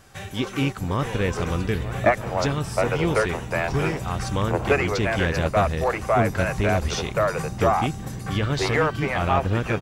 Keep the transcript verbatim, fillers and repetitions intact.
ये एकमात्र ऐसा मंदिर है जहां सदियों से खुले आसमान के नीचे किया जाता है उनका तेलाभिषेक, क्योंकि यहाँ शनि की आराधना का